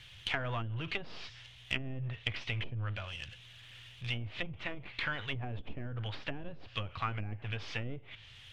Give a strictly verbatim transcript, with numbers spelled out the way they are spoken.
Caroline Lucas, and Extinction Rebellion. The think tank currently has charitable status, but climate activists say